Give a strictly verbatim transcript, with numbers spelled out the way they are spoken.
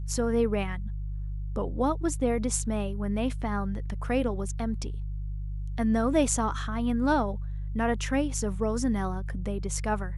so they ran. But what was their dismay when they found that the cradle was empty. And though they sought high and low, not a trace of Rosanella could they discover.